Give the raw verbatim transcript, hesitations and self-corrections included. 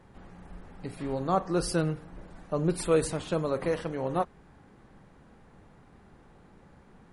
if you will not listen, al mitzvahs Hashem Elokeichem, you will not